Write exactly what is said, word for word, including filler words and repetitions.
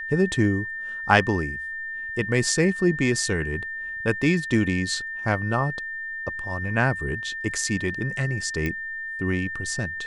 Hitherto, I believe, it may safely be asserted that these duties have not, upon an average, exceeded in any state three per cent.